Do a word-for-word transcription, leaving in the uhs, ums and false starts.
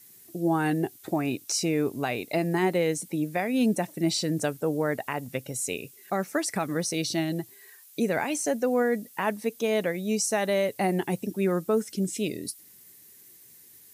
one point to light, and that is the varying definitions of the word advocacy. Our first conversation, either I said the word advocate or you said it, and I think we were both confused.